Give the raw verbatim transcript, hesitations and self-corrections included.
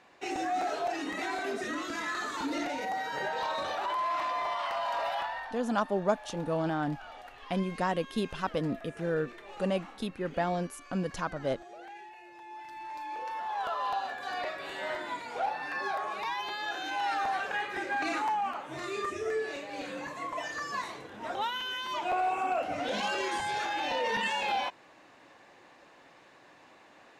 There's an awful ruction going on, and you gotta keep hopping if you're gonna keep your balance on the top of it.